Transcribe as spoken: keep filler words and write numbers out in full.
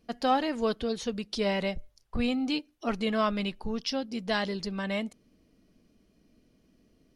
Il pescatore vuotò il suo bicchiere, quindi ordinò a Menicuccio di dare il rimanente